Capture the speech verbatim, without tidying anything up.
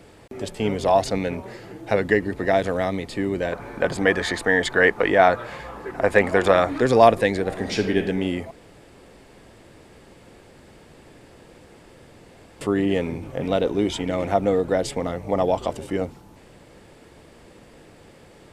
This team is awesome and have a great group of guys around me too that, that has made this experience great. But yeah, I think there's a, there's a lot of things that have contributed to me free and, and let it loose, you know, and have no regrets when I, when I walk off the field.